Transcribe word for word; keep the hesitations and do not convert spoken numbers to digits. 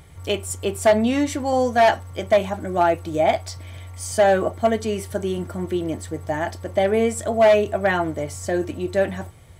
It's it's unusual that they haven't arrived yet, so apologies for the inconvenience with that, but there is a way around this so that you don't have